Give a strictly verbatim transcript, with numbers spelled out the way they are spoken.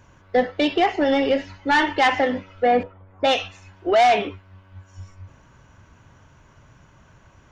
The biggest winner is Mount Gasson with six wins.